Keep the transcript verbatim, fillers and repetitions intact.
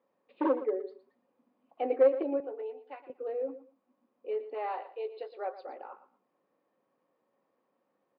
fingers. And the great thing with Aleene's tacky glue is that it just rubs right off.